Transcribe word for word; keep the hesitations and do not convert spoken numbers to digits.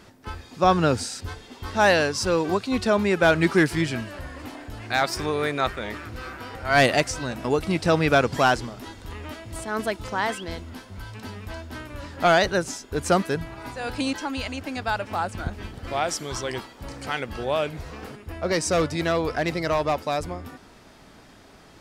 Vamonos. Hi, uh, so what can you tell me about nuclear fusion? Absolutely nothing. All right, excellent. What can you tell me about a plasma? Sounds like plasmid. All right, that's that's something. So can you tell me anything about a plasma? Plasma is like a kind of blood. Okay, so do you know anything at all about plasma?